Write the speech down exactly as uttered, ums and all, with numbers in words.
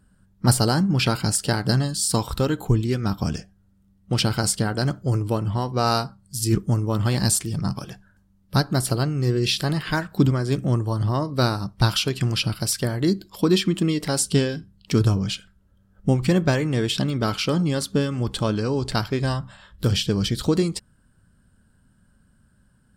مثلا مشخص کردن ساختار کلی مقاله، مشخص کردن عنوانها و زیر عنوانهای اصلی مقاله. بعد مثلا نوشتن هر کدوم از این عنوانها و بخشایی که مشخص کردید خودش میتونه یه تسک جدا باشه. ممکنه برای نوشتن این بخشا نیاز به مطالعه و تحقیق هم داشته باشید. خود این